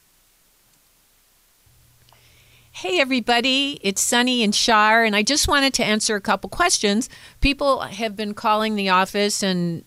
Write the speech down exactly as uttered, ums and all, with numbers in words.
Hey everybody, it's Sunny and Shar, and I just wanted to answer a couple questions. People have been calling the office and